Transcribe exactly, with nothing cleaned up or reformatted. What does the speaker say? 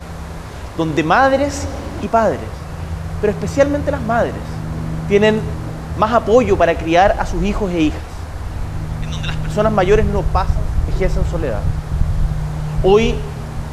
donde madres y padres, pero especialmente las madres, tienen más apoyo para criar a sus hijos e hijas, en donde las personas mayores no pasan vejez en soledad. Hoy